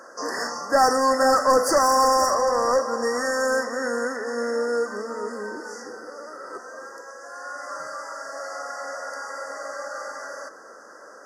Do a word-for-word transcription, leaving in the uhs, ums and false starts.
درون اتاق نیست.